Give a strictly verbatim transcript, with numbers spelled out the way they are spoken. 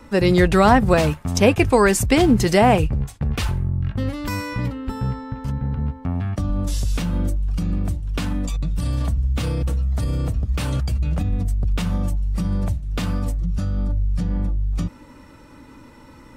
it in your driveway. Take it for a spin today.